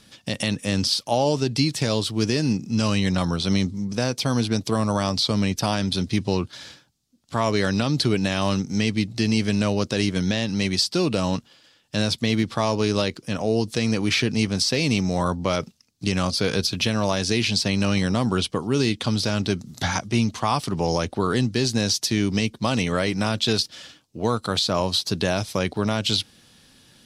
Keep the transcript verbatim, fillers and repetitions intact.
and, and all the details within knowing your numbers. I mean, that term has been thrown around so many times, and people probably are numb to it now and maybe didn't even know what that even meant, maybe still don't. And that's maybe probably like an old thing that we shouldn't even say anymore. But, you know, it's a, it's a generalization saying knowing your numbers, but really it comes down to being profitable. Like, we're in business to make money, right? Not just work ourselves to death. Like, we're not just